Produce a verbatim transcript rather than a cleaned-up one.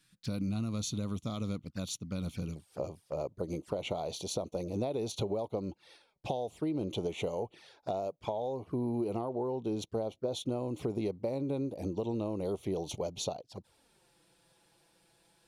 none of us had ever thought of it, but that's the benefit of, of uh, bringing fresh eyes to something. And that is to welcome Paul Freeman to the show. Uh, Paul, who in our world is perhaps best known for the Abandoned and Little Known Airfields website. So